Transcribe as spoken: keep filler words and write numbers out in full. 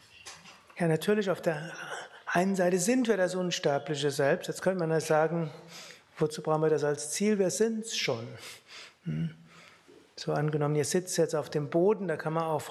Ja, natürlich, auf der einen Seite sind wir das unsterbliche Selbst. Jetzt könnte man ja sagen, wozu brauchen wir das als Ziel? Wir sind es schon. So angenommen, ihr sitzt jetzt auf dem Boden, da kann man auch